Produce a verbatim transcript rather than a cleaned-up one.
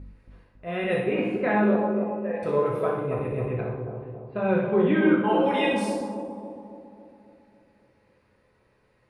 And this scale, it's a lot of fun to get together. So for you, my audience,